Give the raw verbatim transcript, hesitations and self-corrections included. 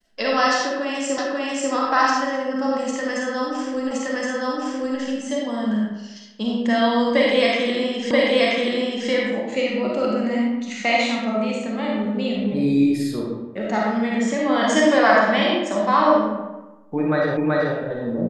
Eu acho que eu conheci, eu conheci uma parte da Avenida Paulista, mas eu não fui, mas eu não fui no fim de semana. Então, eu peguei aquele, peguei aquele fervor, fervor todo, né? Que fecha a Paulista, não é? No domingo. Isso. Eu tava no meio da semana. Você foi lá também, São Paulo? Fui, mas já fui, não.